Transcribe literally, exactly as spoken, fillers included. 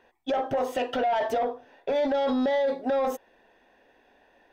You pussy clot, you. You no make no